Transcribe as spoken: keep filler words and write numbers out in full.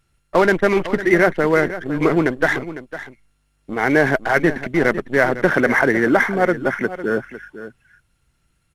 اولا فما مشكل في الإراسة والمؤونة نتاعهم، معناها اعداد كبيرة بالطبيعة دخل محل الليل الاحمر، دخلت